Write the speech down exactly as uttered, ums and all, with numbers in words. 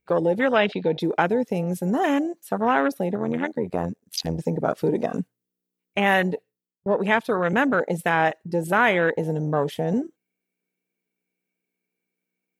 go live your life, you go do other things. And then several hours later, when you're hungry again, it's time to think about food again. And what we have to remember is that desire is an emotion.